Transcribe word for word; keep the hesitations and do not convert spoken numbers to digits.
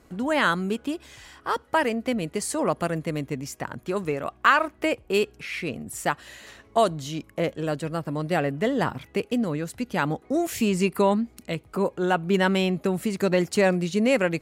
due ambiti apparentemente, solo apparentemente distanti, ovvero arte e scienza. Oggi è la giornata mondiale dell'arte e noi ospitiamo un fisico, ecco l'abbinamento, un fisico del CERN di Ginevra,